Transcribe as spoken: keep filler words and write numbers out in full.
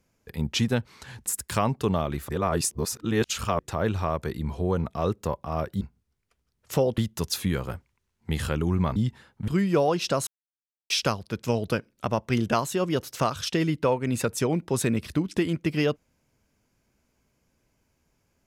entschieden, dass die kantonale Leistungslehrkraft Teilhabe im hohen Alter A I weiterzuführen. Michael Ullmann. In drei Jahren ist das gestartet worden. Ab April dieses Jahr wird die Fachstelle in die Organisation Pro Senectute integriert.